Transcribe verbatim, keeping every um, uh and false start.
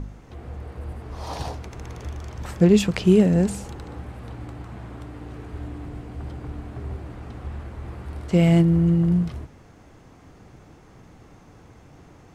völlig okay ist. Denn